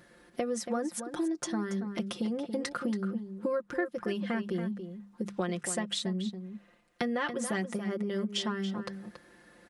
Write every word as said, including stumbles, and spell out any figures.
There was once upon a time a king and queen who were perfectly happy, with one exception, and that was that they had no child.